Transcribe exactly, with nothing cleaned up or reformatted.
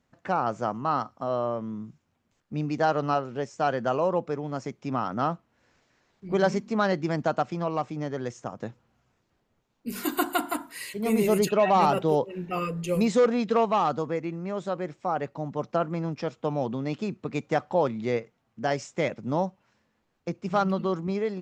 a casa, ma ehm, mi invitarono a restare da loro per una settimana. Quella Mhm. settimana è diventata fino alla fine dell'estate. Quindi io mi Quindi sono diciamo hai notato ritrovato, mi vantaggio. sono ritrovato per il mio saper fare e comportarmi in un certo modo, un'equipe che ti accoglie da esterno e ti fanno Mhm. dormire lì